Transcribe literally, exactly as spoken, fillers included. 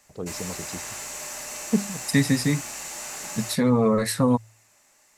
Actualicemos el chiste. Sí, sí, sí. De hecho, eso.